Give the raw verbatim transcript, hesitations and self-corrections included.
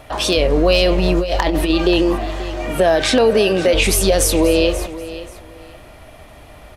here, where we were unveiling the clothing that you see us wear.